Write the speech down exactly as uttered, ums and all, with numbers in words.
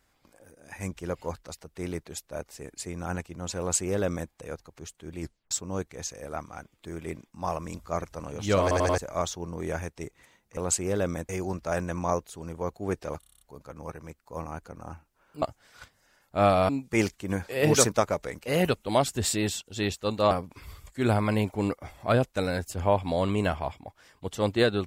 henkilökohtaista tilitystä, että se, siinä ainakin on sellaisia elementtejä, jotka pystyy liittämään sun oikeaan elämään, tyylin Malmin kartano, jossa on se asunut ja heti sellaisia elementtejä, ei unta ennen maltsua, niin voi kuvitella, kuinka nuori Mikko on aikanaan no. uh, pilkkinyt bussin ehdot, takapenkin. Ehdottomasti siis, siis tota, kyllähän mä niin kun ajattelen, että se hahmo on minä hahmo, mutta se on tietyllä